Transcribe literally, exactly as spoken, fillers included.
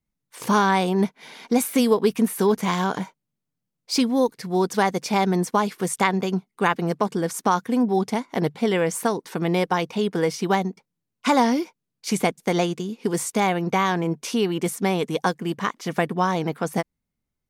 Fine. Let's see what we can sort out. She walked towards where the chairman's wife was standing, grabbing a bottle of sparkling water and a pillar of salt from a nearby table as she went. Hello, she said to the lady, who was staring down in teary dismay at the ugly patch of red wine across her.